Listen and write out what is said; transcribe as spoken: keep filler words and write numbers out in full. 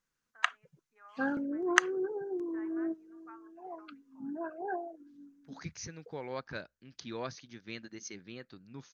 Por que que você não coloca um quiosque de venda desse evento no